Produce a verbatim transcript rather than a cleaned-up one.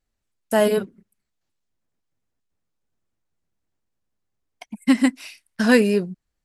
طيب. طيب.